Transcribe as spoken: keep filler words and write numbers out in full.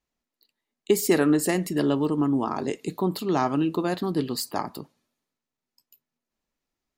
Essi erano esenti dal lavoro manuale e controllavano il governo dello Stato.